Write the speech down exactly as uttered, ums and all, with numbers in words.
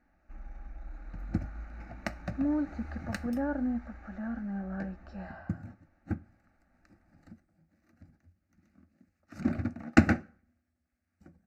Мультики популярные, популярные лайки.